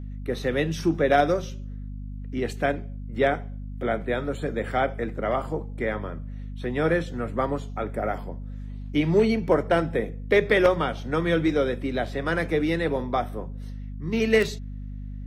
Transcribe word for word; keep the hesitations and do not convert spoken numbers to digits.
que se ven superados y están ya planteándose dejar el trabajo que aman. Señores, nos vamos al carajo. Y muy importante, Pepe Lomas, no me olvido de ti, la semana que viene bombazo. Miles